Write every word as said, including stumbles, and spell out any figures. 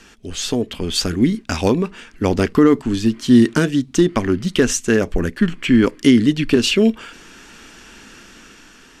au Centre Saint-Louis, à Rome, lors d'un colloque où vous étiez invité par le Dicaster pour la culture et l'éducation.